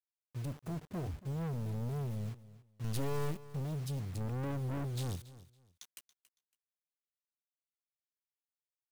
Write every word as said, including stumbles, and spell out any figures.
di púpọ̀ ní òmìnira jẹ́ méjìdínlógójì.